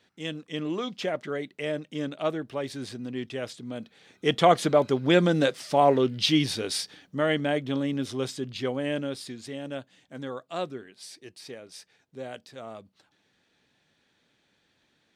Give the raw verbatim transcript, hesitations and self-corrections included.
In in Luke chapter eight and in other places in the New Testament, it talks about the women that followed Jesus. Mary Magdalene is listed, Joanna, Susanna, and there are others, it says, that uh,